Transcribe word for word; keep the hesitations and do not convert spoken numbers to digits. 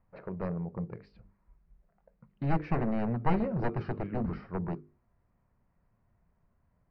в даному контексті. І якщо він її не дає за те, що ти любиш робити,